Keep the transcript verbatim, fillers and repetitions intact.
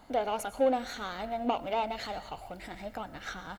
เดี๋ยวรอสักครู่นะคะยังบอกไม่ได้นะคะเดี๋ยวขอค้นหาให้ก่อนนะคะ